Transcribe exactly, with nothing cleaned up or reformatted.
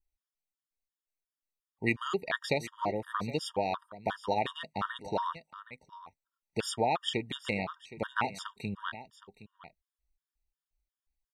Remove excess water from the swab by slotting it on a cloth. The swab should be damp but not soaking wet.